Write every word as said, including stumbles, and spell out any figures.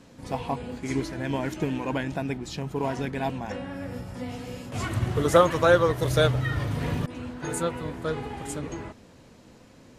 صحة خير وسلامة، وعرفت من المرابع ان انت عندك بلايستيشن فور وعايز اجي العب معاك. كل سنة وانت طيب يا دكتور سامح. كل سنة وانت طيب يا دكتور سامح.